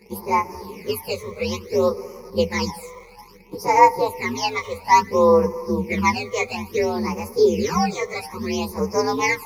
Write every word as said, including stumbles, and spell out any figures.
Esta, este es un proyecto de país. Muchas gracias también, Majestad, por tu permanente atención a Castilla y León y otras comunidades autónomas.